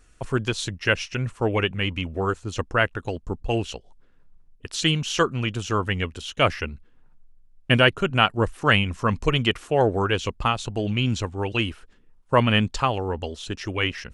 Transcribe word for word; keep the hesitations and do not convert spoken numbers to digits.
offered this suggestion for what it may be worth as a practical proposal. It seems certainly deserving of discussion, and I could not refrain from putting it forward as a possible means of relief from an intolerable situation.